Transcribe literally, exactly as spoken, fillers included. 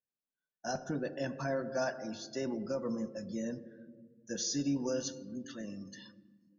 After the empire got a stable government again, the city was reclaimed.